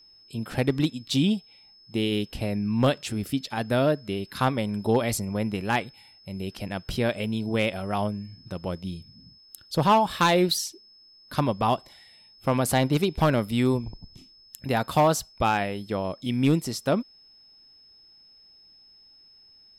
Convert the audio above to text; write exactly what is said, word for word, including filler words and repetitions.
incredibly itchy. They can merge with each other. They come and go as and when they like, and they can appear anywhere around the body. So how hives come about? From a scientific point of view, they are caused by your immune system.